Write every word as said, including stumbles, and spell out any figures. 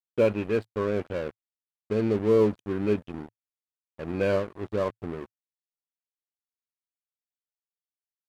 studied Esperanto, then the world's religion, and now it was alchemy.